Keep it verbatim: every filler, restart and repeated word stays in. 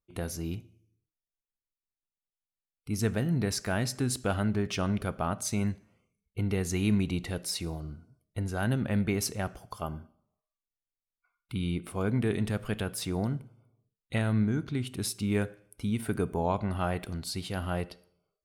der See. Diese Wellen des Geistes behandelt Jon Kabat-Zinn in der See-Meditation in seinem M B S R-Programm. Die folgende Interpretation ermöglicht es dir, tiefe Geborgenheit und Sicherheit